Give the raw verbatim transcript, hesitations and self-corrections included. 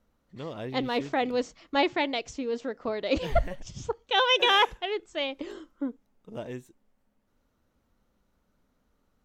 No, I. And my should. friend was my friend next to me was recording. Just like, oh my god, I didn't say. That is.